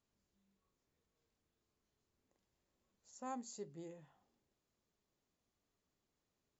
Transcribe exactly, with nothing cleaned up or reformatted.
сам себе